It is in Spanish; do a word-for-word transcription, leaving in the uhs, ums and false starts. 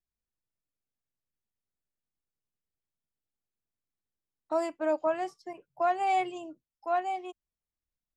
Ok, pero ¿cuál es, tu- cuál es el, in- cuál es el